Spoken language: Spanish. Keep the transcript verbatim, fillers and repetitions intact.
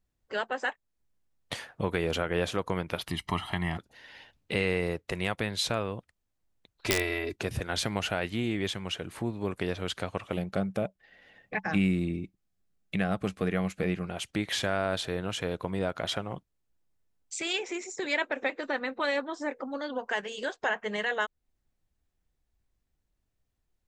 ¿Qué va a pasar? Ok, o sea que ya se lo comentasteis, pues genial. Eh, tenía pensado que, que cenásemos allí, viésemos el fútbol, que ya sabes que a Jorge le encanta, Ajá. y, y nada, pues podríamos pedir unas pizzas, eh, no sé, comida a casa, ¿no? Sí, sí, sí, estuviera perfecto. También podemos hacer como unos bocadillos para tener al lado.